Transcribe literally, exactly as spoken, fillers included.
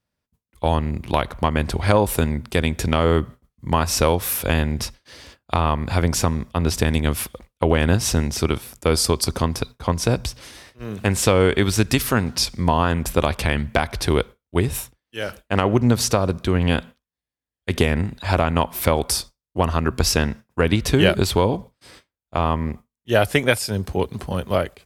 on like my mental health and getting to know myself and um, having some understanding of awareness and sort of those sorts of con- concepts. Mm. And so it was a different mind that I came back to it with. Yeah. And I wouldn't have started doing it again had I not felt one hundred percent ready to yeah. as well. Um, yeah, I think that's an important point. Like